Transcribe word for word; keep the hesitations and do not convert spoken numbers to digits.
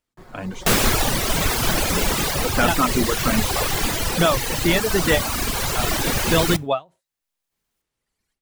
I understand. But that's yeah. not who we're trying to help. No, at the end of the day, uh, building wealth